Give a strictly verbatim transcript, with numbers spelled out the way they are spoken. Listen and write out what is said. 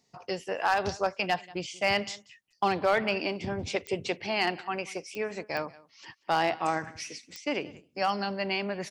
is that I was lucky enough to be sent on a gardening internship to Japan twenty-six years ago by our sister city. You all know the name of the